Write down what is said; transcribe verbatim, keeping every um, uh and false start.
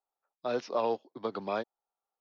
als auch über Gemei